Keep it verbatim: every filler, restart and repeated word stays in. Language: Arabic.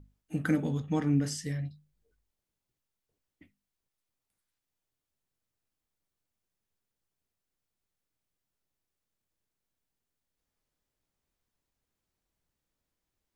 ممكن ابقى بتمرن بس يعني.